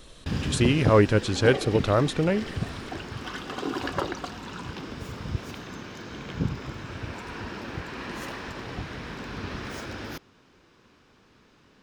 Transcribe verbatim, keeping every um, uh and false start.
Did you see how he touched his head several times tonight?